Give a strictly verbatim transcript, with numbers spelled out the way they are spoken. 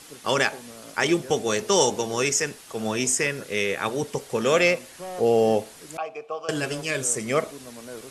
Ahora, hay un poco de todo, como dicen, como dicen eh, a gustos colores, o hay de todo en la viña del Señor.